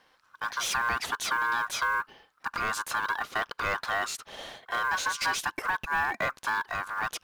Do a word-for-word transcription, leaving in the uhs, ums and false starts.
Thank you so much for tuning in to the Positivity Effect podcast, and this is just a quick new update over what's